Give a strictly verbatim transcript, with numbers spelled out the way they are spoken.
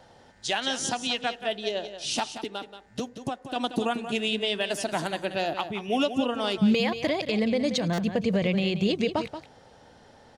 ජන සවියටත් වැඩිය ශක්තිමත් දුප්පත්කම තුරන් කිරීමේ වැඩසටහනකට අපි මුල පුරනවා. මේ අතර එළඹෙන ජනාධිපතිවරණයේදී විපක්ෂ